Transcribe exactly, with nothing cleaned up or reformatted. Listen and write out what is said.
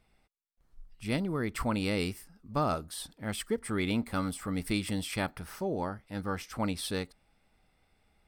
January twenty-eighth, Bugs. Our scripture reading comes from Ephesians chapter four and verse twenty-six.